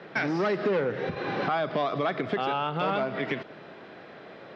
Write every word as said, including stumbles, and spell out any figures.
Right there. I apologize, but I can fix it. Uh-huh. Hold on. It can